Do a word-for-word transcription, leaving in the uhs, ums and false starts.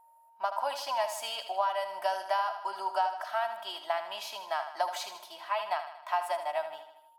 ꯃꯈꯣꯏꯁꯤꯡ ꯑꯁꯤ ꯋꯥꯔꯟꯒꯜꯗ ꯎꯂꯨꯒ ꯈꯥꯟꯒꯤ ꯂꯥꯟꯃꯤꯁꯤꯡꯅ ꯂꯧꯁꯤꯟꯈꯤ ꯍꯥꯏꯅ ꯊꯥꯖꯅꯔꯝꯃꯤ꯫